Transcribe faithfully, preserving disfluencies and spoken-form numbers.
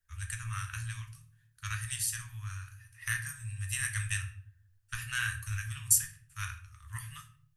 قبل كده مع اهلي برضه، كانوا رايحين يشتروا آه، حاجه من مدينه جنبنا، فاحنا كنا راكبين الموتوسيكل فروحنا